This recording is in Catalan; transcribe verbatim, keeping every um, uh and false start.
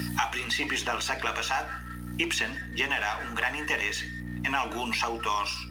A principis del segle passat, Ibsen generà un gran interès en alguns autors